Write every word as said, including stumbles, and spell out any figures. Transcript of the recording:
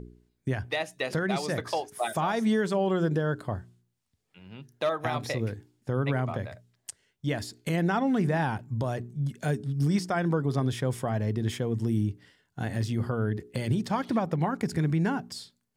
Yeah. That's, that's, thirty-six. That was the Colts. Five house. years older than Derek Carr. Mm-hmm. Third round Absolutely. pick. Third Think round pick. That. Yes. And not only that, but uh, Lee Steinberg was on the show Friday. I did a show with Lee, uh, as you heard, and he talked about the market's going to be nuts.